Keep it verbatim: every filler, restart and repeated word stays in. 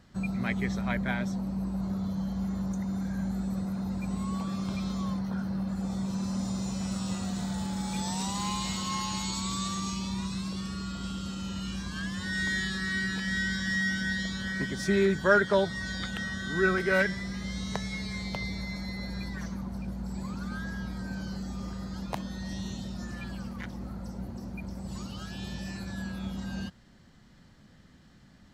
Might kiss a high pass. You can see vertical, really good.